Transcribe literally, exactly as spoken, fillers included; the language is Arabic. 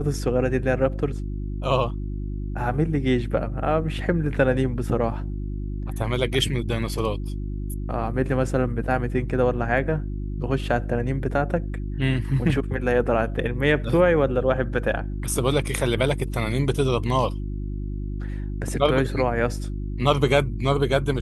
الصغيرة دي اللي هي الرابتورز. اه. هعمل لي جيش بقى، اه مش حمل تنانين بصراحة. هتعمل لك جيش من الديناصورات. اه اعمل لي مثلا بتاع ميتين كده ولا حاجة، نخش على التنانين بتاعتك مم. ونشوف مين اللي هيقدر على التاني، المية بتوعي ولا الواحد بتاعك. بس بقول لك ايه، خلي بالك التنانين بتضرب نار. بس نار بتوعي ب... صراع يا اسطى. نار بجد، نار بجد،